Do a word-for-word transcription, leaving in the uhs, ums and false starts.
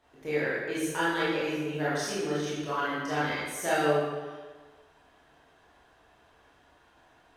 There is unlike anything you've ever seen unless you've gone and done it, so